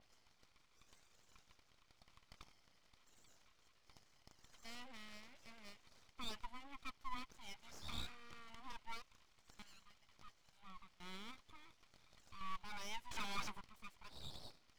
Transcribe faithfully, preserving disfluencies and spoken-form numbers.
Beleza, já hoje eu vou passar pra